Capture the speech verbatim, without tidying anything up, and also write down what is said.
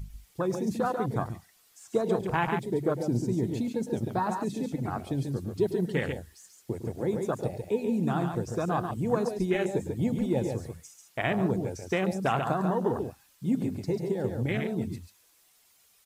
Placing shopping cart. Schedule package pickups and see your cheapest and fastest shipping options from different carriers, with rates up to eighty-nine percent off U S P S and U P S rates. And with the Stamps dot com mobile app, you can take care of mailing and